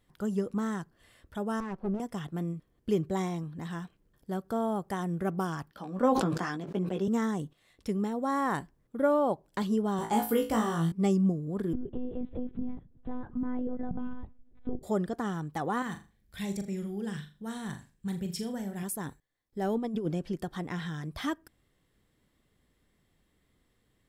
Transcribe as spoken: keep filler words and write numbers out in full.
ก็เยอะมากเพราะว่าภูมิอากาศมันเปลี่ยนแปลงนะคะแล้วก็การระบาดของโรคต่างๆเนี่ยเป็นไปได้ง่ายถึงแม้ว่าโรคอะฮิวาแอฟริกาในหมูหรือ เอ เอส เอฟ เนี่ยจะไม่ระบาดทุกคนก็ตามแต่ว่าใครจะไปรู้ล่ะว่ามันเป็นเชื้อไวรัสอะแล้วมันอยู่ในผลิตภัณฑ์อาหารถ้า